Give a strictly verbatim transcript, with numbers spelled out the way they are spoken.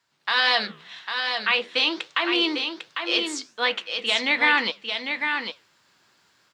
Um, um, I think, I mean, I think, I mean, it's like, it's the underground, like, the underground.